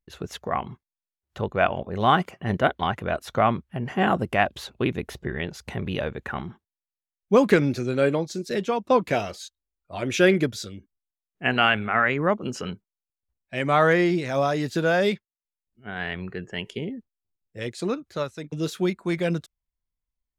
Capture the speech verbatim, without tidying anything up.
with Scrum. Talk about what we like and don't like about Scrum and how the gaps we've experienced can be overcome. Welcome to the No Nonsense Agile Podcast. I'm Shane Gibson. And I'm Murray Robinson. Hey Murray, how are you today? I'm good, thank you. Excellent. I think this week we're going to